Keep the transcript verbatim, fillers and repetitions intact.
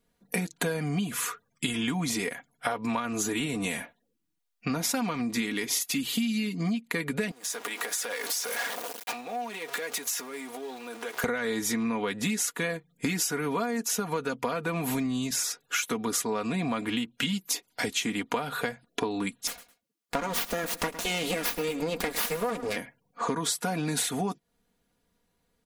Это миф, иллюзия, обман зрения. На самом деле стихии никогда не соприкасаются. Море катит свои волны до края земного диска и срывается водопадом вниз, чтобы слоны могли пить, а черепаха плыть. Просто в такие ясные дни, как сегодня, хрустальный свод